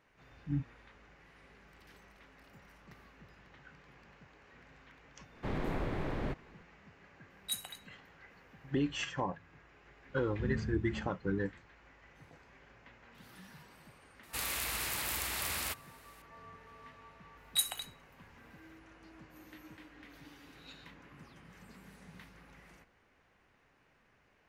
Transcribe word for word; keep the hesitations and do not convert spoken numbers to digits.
บิ๊กช็อตเออไม่ได้ซื้อบิ๊กช็อตเลยเลย